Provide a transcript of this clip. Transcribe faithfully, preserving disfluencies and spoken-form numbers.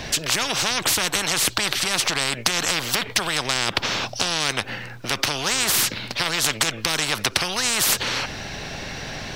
Joe Hogsett, in his speech yesterday, did a victory lap on the police, how he's a good buddy of the police.